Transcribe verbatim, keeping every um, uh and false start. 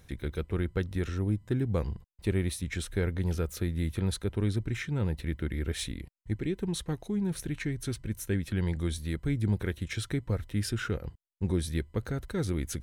который поддерживает Талибан, террористическая организация, деятельность которой запрещена на территории России, и при этом спокойно встречается с представителями Госдепа и Демократической партии США. Госдеп пока отказывается